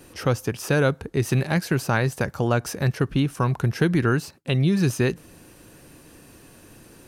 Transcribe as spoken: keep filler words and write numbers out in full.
Trusted Setup is an exercise that collects entropy from contributors and uses it